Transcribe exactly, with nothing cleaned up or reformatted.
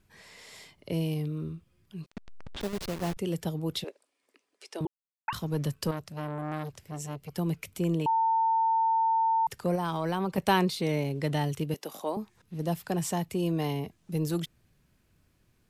אני חושבת שהגעתי לתרבות שפתאום כך הרבה דתות ואמונות, וזה פתאום הקטין לי את כל העולם הקטן שגדלתי בתוכו, ודווקא נסעתי עם בן זוג